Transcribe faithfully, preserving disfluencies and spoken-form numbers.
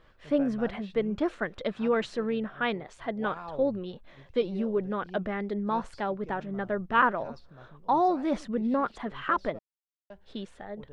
Things would have been different if your Serene Highness had not told me that you would not abandon Moscow without another battle. All this would not have happened, he said.